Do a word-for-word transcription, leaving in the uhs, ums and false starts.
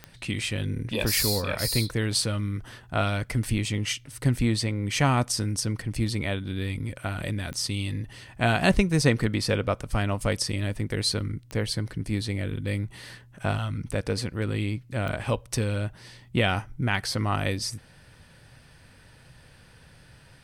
execution yes, for sure. Yes. I think there's some uh, confusing, sh- confusing shots and some confusing editing uh, in that scene. Uh, I think the same could be said about the final fight scene. I think there's some there's some confusing editing um, that doesn't really uh, help to, yeah, maximize